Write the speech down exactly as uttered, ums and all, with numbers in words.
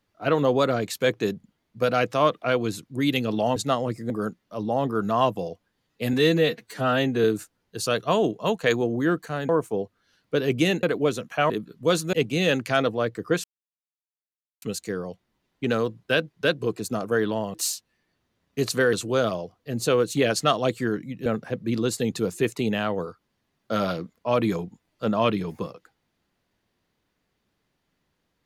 I don't know what I expected, but I thought I was reading a long, it's not like you're a longer novel. And then it kind of, it's like, oh, okay, well, we're kind of powerful. But again, it wasn't powerful. It wasn't, again, kind of like a Christmas Carol. You know, that, that book is not very long. It's, it's very as well. And so it's, yeah, it's not like you're, you don't have to be listening to a fifteen hour uh, audio, an audio book.